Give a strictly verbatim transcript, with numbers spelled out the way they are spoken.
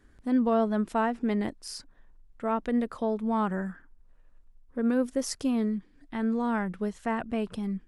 Then boil them five minutes. Drop into cold water. Remove the skin and lard with fat bacon.